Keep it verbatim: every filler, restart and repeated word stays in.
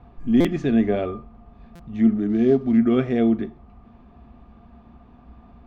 leydi Sénégal julɓe ɓe ɓuri ɗo heewde